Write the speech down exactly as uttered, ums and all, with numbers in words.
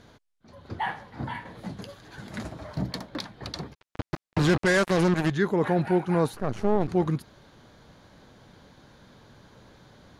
O G P S nós vamos dividir, colocar um pouco no nosso cachorro, um pouco no